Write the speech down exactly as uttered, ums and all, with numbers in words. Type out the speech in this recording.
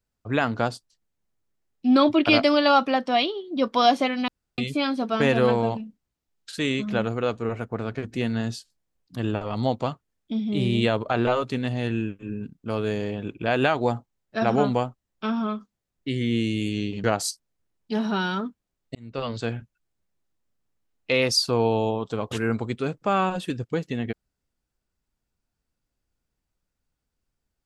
blancas. No, porque yo Para, tengo el lavaplato ahí. Yo puedo hacer una sí, conexión, se pueden hacer más pero fácil. sí, Ajá. claro, es verdad, pero recuerda que tienes el lavamopa y Ujú. a- al lado tienes el, lo del el agua, la Ajá. bomba Ajá. y gas. Ajá. Entonces, eso te va a cubrir un poquito de espacio y después tiene que